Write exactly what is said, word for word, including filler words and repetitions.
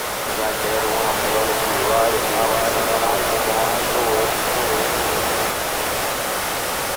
Right there, the one I'm going to see right. All right, all right, all right, all right.